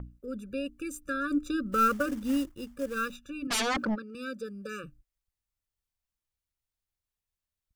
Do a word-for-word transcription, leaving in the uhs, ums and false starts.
Uzbekistan च बाबर गी इक राश्ट्री नायक मन्नेआ जंदा ऐ।